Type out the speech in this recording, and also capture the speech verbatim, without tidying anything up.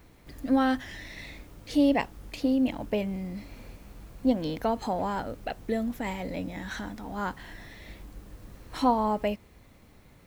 ว่าที่แบบที่เหมียวเป็นอย่างนี้ก็เพราะว่าแบบเรื่องแฟนอะไรเงี้ยค่ะแต่ว่าพอไป